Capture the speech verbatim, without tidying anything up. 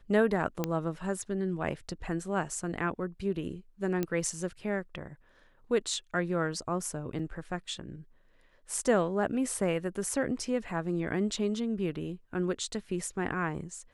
No doubt the love of husband and wife depends less on outward beauty than on graces of character, which are yours also in perfection. Still, let me say that the certainty of having your unchanging beauty, on which to feast my eyes,